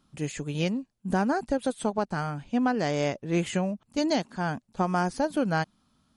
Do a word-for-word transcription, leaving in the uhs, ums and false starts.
주슈긴 다나 탭서 속바당 히말라야 리숑 테네칸 토마 산소나